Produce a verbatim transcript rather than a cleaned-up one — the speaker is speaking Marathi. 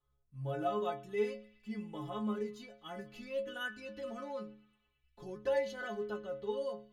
मला वाटले की महामारीची आणखी एक लाट येते म्हणून. खोटा इशारा होता का तो?